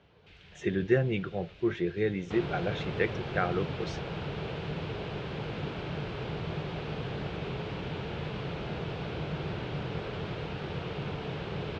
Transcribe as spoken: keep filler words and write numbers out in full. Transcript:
C'est le dernier grand projet réalisé par l'architecte Carlo Croce.